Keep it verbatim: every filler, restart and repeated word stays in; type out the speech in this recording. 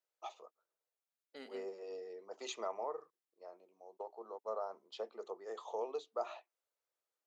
تحفة، إمم، إمم. وما فيش معمار، يعني الموضوع كلّه عبارة عن شكل طبيعي خالص بحت.